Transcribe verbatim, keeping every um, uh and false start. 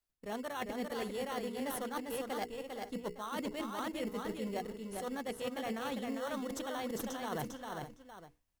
ரங்கராட்டனத்துல ஏறாதீங்கன்னு சொன்னா கேட்கல. இப்ப பாதி பேர் வாந்தி எடுத்துட்டு இருக்கீங்க. சொன்னதை கேட்கலன்னா இன்னொரு முடிச்சுக்கலாம் இந்த சுற்றுலாவை.